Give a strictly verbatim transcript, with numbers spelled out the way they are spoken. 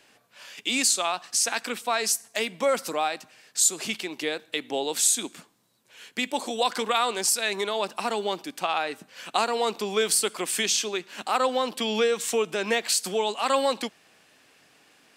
Esau sacrificed a birthright so he can get a bowl of soup. People who walk around and saying, you know what, I don't want to tithe. I don't want to live sacrificially. I don't want to live for the next world. I don't want to